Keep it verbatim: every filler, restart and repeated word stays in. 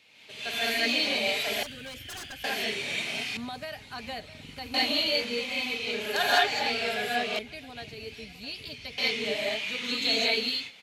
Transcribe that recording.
मगर अगर कहीं ये देते हैं कि रिजल्ट होना चाहिए तो ये एक टेक्निक है जो की जाएगी